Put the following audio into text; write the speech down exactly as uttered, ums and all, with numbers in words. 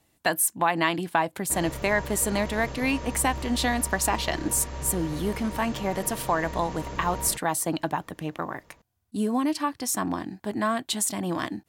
That's why ninety-five percent of therapists in their directory accept insurance for sessions, so you can find care that's affordable without stressing about the paperwork. You want to talk to someone, but not just anyone.